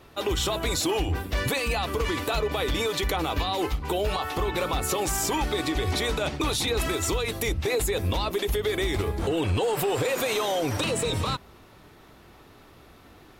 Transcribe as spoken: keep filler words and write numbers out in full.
No Shopping Sul, venha aproveitar o bailinho de carnaval com uma programação super divertida nos dias dezoito e dezenove de fevereiro. O novo Réveillon desembarca.